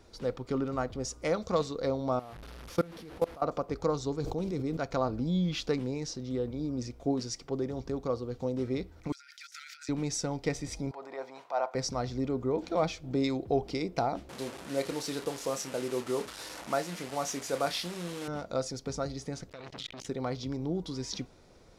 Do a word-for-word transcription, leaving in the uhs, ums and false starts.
né? Porque o Little Nightmares é, um cross, é uma franquia cotada para ter crossover com o I D V, daquela lista imensa de animes e coisas que poderiam ter o crossover com o I D V. Os arquivos também faziam menção que essa skin poderia vir para a personagem Little Girl, que eu acho meio ok, tá? Não é que eu não seja tão fã assim da Little Girl, mas enfim, como a Six é baixinha, assim, os personagens eles têm essa característica de serem mais diminutos, esse tipo